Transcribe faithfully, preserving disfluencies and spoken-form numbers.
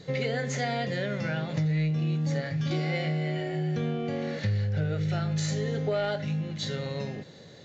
片才能让回忆展颜，何妨痴话林中。